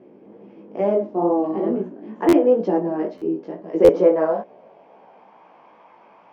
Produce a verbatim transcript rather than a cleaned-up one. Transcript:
And for Adam is nice. I think her name Jana actually. Jana. Is it Jenna?